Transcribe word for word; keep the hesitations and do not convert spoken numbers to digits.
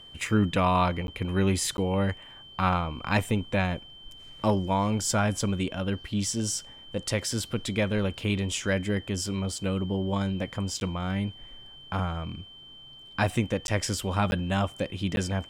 a true dog and can really score. Um, I think that alongside some of the other pieces that Texas put together, like Hayden Shredrick is the most notable one that comes to mind. Um, I think that Texas will have enough that he doesn't have